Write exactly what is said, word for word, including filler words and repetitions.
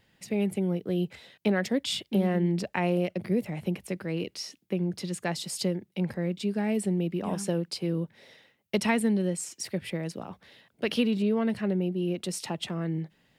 experiencing lately in our church. Mm-hmm. And I agree with her. I think it's a great thing to discuss, just to encourage you guys, and maybe yeah. also to, it ties into this scripture as well. But Katie, do you want to kind of maybe just touch on